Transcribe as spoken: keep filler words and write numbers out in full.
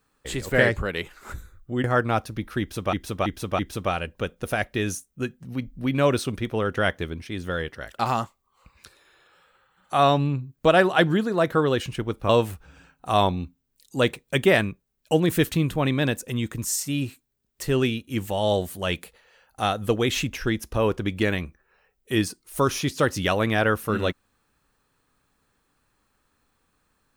She's okay? very pretty. We're hard not to be creeps about, creeps about, creeps about, creeps about it, but the fact is that we, we notice when people are attractive, and she's very attractive. Uh-huh. Um, but I I really like her relationship with Pov. Um, like, again, only fifteen, twenty minutes, and you can see Tilly evolve. Like, uh, the way she treats Poe at the beginning is, first she starts yelling at her for, mm. like,